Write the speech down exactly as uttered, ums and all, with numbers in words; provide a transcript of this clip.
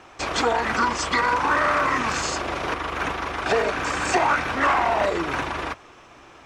Strongest there is! Hulk, fight now!